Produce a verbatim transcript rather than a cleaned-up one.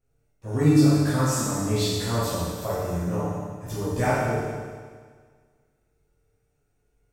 Marines are the constant our nation counts on to fight the unknown and to adapt with